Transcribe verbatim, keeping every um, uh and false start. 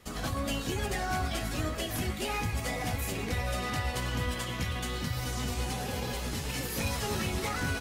Only you know if you'll be together tonight.